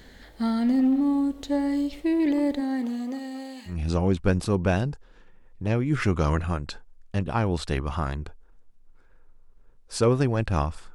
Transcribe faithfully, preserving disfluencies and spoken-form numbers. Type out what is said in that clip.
Has always been so bad? Now you shall go and hunt, and I will stay behind. So they went off,